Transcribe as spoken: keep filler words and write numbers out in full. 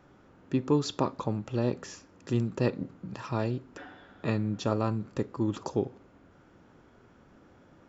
People's Park Complex CleanTech Height and Jalan Tekukor